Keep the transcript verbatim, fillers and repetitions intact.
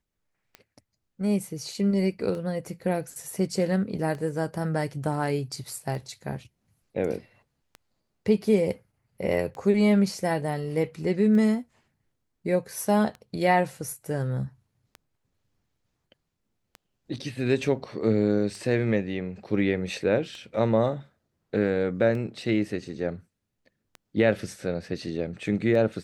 Neyse şimdilik o zaman Etikrax'ı seçelim. İleride zaten belki daha iyi cipsler çıkar. Evet. Peki e, kuru yemişlerden leblebi mi yoksa yer fıstığı mı? İkisi de çok e, sevmediğim kuru yemişler ama e, ben şeyi seçeceğim. Yer fıstığını seçeceğim. Çünkü yer